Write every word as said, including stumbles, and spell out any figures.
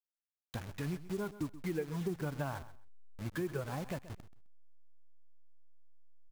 टाइटानिकतिर डुब्की लगाउँदै गर्दा निकै डराएका थिए।